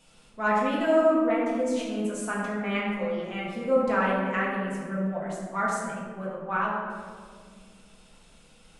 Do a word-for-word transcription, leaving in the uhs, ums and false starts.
Rodrigo rent his chains asunder manfully, and Hugo died in agonies of remorse and arsenic with a wild